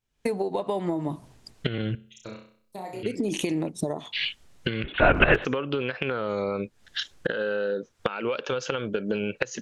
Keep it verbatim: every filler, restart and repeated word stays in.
يبقوا بابا وماما. إمم. فعجبتني الكلمة بصراحة. إمم، ساعات باحس برضه إن إحنا آآ مع الوقت مثلًا ب بنحس